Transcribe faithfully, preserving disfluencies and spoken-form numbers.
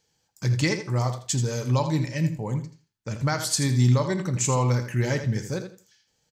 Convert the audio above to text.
a GET route to the login endpoint that maps to the login controller create method,